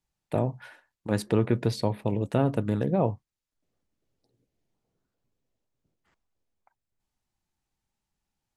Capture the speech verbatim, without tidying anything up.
tal. Mas pelo que o pessoal falou, tá, tá bem legal.